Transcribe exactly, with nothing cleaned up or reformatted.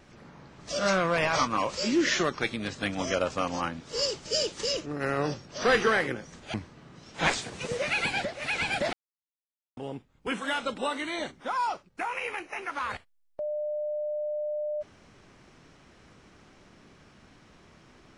Uh, Ray, I don't know. Are you sure clicking this thing will get us online? Well, try dragging it. Faster. We forgot to plug it in. Oh, don't even think about it.